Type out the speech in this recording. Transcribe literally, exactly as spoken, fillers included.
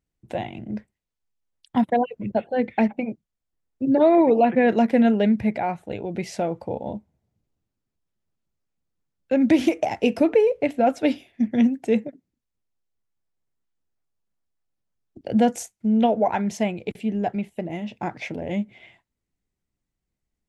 thing. I feel like that's like I think no, like a like an Olympic athlete would be so cool. And be it could be if that's what you're into. That's not what I'm saying. If you let me finish, actually.